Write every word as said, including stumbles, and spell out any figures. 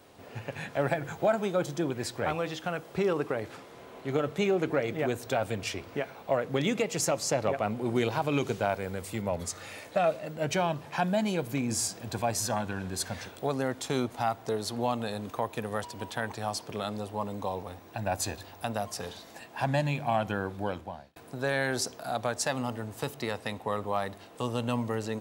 What are we going to do with this grape? I'm going to just kind of peel the grape. You're going to peel the grape yeah. with Da Vinci? Yeah. All right, well, you get yourself set up yeah. and we'll have a look at that in a few moments. Now, uh, John, how many of these devices are there in this country? Well, there are two, Pat. There's one in Cork University Maternity Hospital and there's one in Galway. And that's it? And that's it. How many are there worldwide? There's about seven hundred fifty, I think, worldwide, though the number is in